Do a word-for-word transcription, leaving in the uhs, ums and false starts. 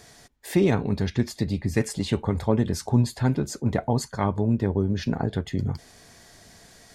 Fehr unterstützte die gesetzliche Kontrolle des Kunsthandels und der Ausgrabungen der römischen Altertümer.